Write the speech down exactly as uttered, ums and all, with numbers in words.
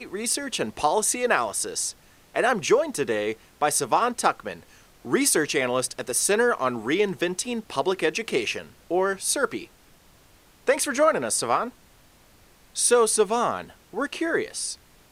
Research and Policy Analysis, and I'm joined today by Sivan Tuchman, Research Analyst at the Center on Reinventing Public Education, or CERPE. Thanks for joining us, Sivan. So, Sivan, we're curious.